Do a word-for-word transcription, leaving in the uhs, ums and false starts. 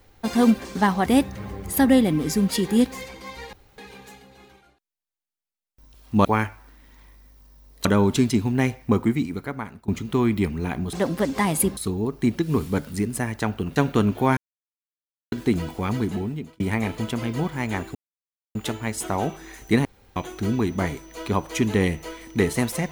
giao thông và Hodet. Sau đây là nội dung chi tiết. Mở qua. Ở đầu chương trình hôm nay, mời quý vị và các bạn cùng chúng tôi điểm lại một động vận tải dịp số tin tức nổi bật diễn ra trong tuần trong tuần qua. Tỉnh khóa mười bốn nhiệm kỳ hai nghìn không trăm hai mươi mốt đến hai nghìn không trăm hai mươi sáu tiến hành họp thứ mười bảy, kỳ họp chuyên đề để xem xét